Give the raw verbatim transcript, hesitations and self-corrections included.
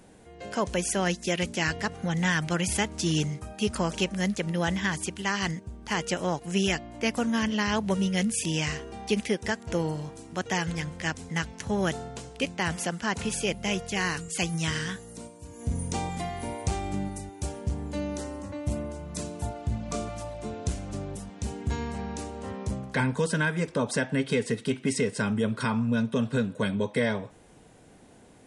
เข้าไปซอยเจรจากับหัวหน้าบริษัทจีนที่ขอเก็บเงินจํานวนห้าสิบล้านถ้าจะออกเวียกแต่คนงานลาวบ่มีเงินเสียจึงถูกกักโตวบ่ต่างหยังกับนักโทษติดตามสัมภาษณ์พิเศษได้จากไสญาการโฆษณาเวียกตอบแชทในเขตเศรษฐกิจพิเศษสามเหลี่ยมคําเมืองต้นเพิ่งแขวงบ่อแก้ว